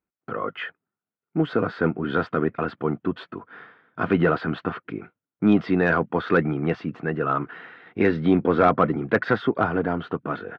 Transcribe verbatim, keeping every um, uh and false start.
Proč? Musela jsem už zastavit alespoň tuctu a viděla jsem stovky. Nic jiného poslední měsíc nedělám. Jezdím po západním Texasu a hledám stopaře.